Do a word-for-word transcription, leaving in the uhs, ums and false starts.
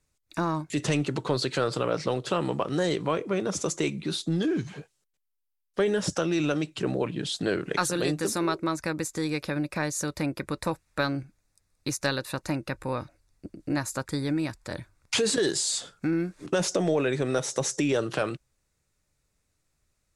Ja. Vi tänker på konsekvenserna väldigt långt fram och bara, nej, vad, vad är nästa steg just nu? Vad är nästa lilla mikromål just nu? Liksom? Alltså lite inte... som att man ska bestiga Kebnekaise och tänka på toppen istället för att tänka på nästa tio meter. Precis. Mm. Nästa mål är liksom nästa sten fem.